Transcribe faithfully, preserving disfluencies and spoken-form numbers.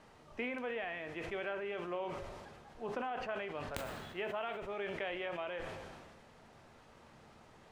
तीन बजे आए हैं, जिसकी वजह से ये व्लॉग उतना अच्छा नहीं बन सका। ये सारा कसूर इनका है, ये हमारे